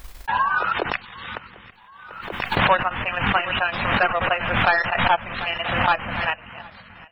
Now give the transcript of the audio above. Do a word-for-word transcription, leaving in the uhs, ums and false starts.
Reports on stainless flame showing from several places, fire type passing from five Cincinnati.